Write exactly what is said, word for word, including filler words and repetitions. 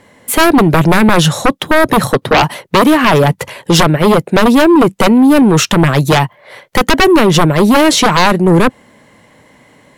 من برنامج خطوة بخطوة برعاية جمعية مريم للتنمية المجتمعية. تتبنى الجمعية شعار نربي